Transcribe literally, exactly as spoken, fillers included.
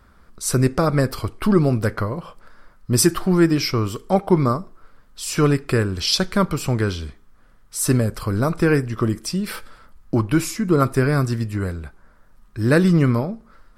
Ça n'est pas mettre tout le monde d'accord, mais c'est trouver des choses en commun sur lesquelles chacun peut s'engager. C'est mettre l'intérêt du collectif au-dessus de l'intérêt individuel. L'alignement,